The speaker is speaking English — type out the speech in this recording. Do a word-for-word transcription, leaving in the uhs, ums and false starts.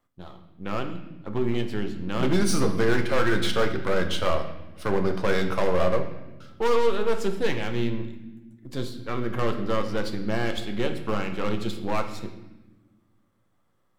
No. None? I believe the answer is none. Maybe this is a very targeted strike at Bryan Shaw for when they play in Colorado. Well, that's the thing. I mean, just, I don't think Carlos Gonzalez has actually matched against Bryan Shaw. He just watched him.